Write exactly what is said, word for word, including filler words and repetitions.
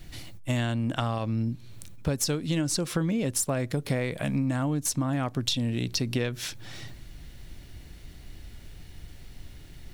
And, um, but so, you know, so for me, it's like, okay, and now it's my opportunity to give